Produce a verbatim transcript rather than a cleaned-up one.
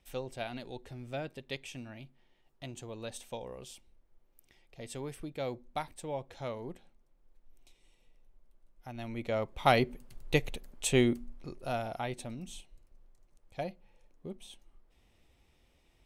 filter, and it will convert the dictionary into a list for us. Okay, so if we go back to our code and then we go pipe dict to uh, items, okay, whoops,